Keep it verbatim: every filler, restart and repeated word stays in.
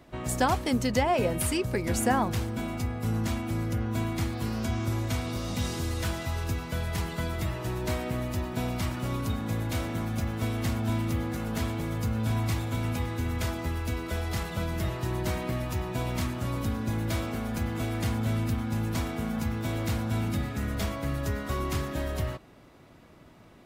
Stop in today and see for yourself.